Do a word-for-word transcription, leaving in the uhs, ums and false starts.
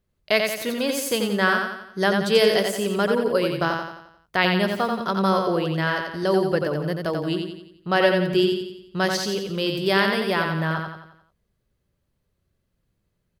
ꯑꯦꯛꯁꯇ꯭ꯔꯤꯃꯤꯁꯠꯁꯤꯡꯅ ꯂꯝꯖꯦꯜ ꯑꯁꯤ ꯃꯔꯨꯑꯣꯏꯕ ꯇꯥꯏꯅꯐꯝ ꯑꯃ ꯑꯣꯏꯅ ꯂꯧꯕꯗꯧꯅ ꯇꯧꯏ, ꯃꯔꯝꯗꯤ ꯃꯁꯤ ꯃꯦꯗꯤꯌꯥꯅ ꯌꯥꯝꯅ